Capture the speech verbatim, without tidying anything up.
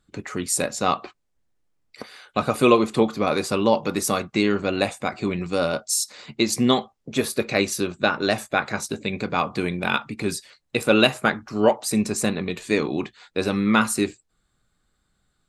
Patrice sets up. Like, I feel like we've talked about this a lot, but this idea of a left back who inverts, it's not just a case of that left back has to think about doing that, because if a left back drops into centre midfield, there's a massive